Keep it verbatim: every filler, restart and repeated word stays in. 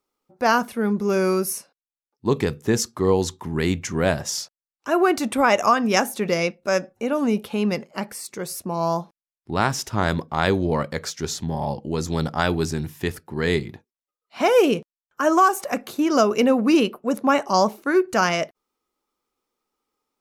Bathroom blues. Look at this girl's gray dress. I went to try it on yesterday, but it only came in extra small. Last time I wore extra small was when I was in fifth grade. Hey, I lost a kilo in a week with my all-fruit diet.